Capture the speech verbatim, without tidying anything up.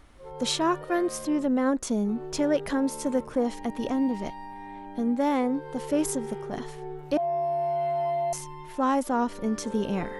The shock runs through the mountain till it comes to the cliff at the end of it, and then the face of the cliff. It flies off into the air.